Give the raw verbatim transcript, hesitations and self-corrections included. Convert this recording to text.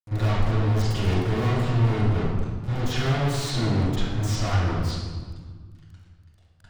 Doctor Mister Dorothy Raven, the child stood in silence.